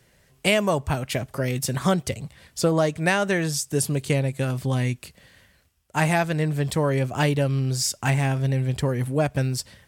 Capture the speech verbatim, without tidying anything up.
ammo pouch upgrades and hunting. So like now there's this mechanic of like, I have an inventory of items, I have an inventory of weapons,